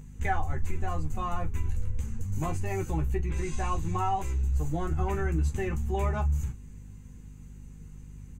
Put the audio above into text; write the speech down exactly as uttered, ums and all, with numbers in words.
Check out our two thousand five Mustang with only fifty-three thousand miles. It's a one owner in the state of Florida.